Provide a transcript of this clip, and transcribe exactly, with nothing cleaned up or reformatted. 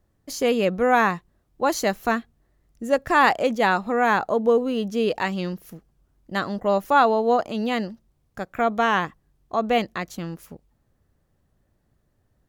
hyɛ yɛ bere a wɔhyɛ fa dze kaa agya ahoro a ɔbɔwui gyee ahemfo na nkurɔfo a wɔwɔ enyan kakraba a ɔbɛn akyemfo.